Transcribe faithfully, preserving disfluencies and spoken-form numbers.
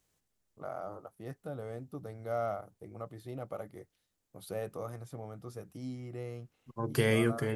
la, la fiesta, el evento tenga, tenga una piscina para que, no sé, todas en ese momento se tiren Ok, y toda ok. la,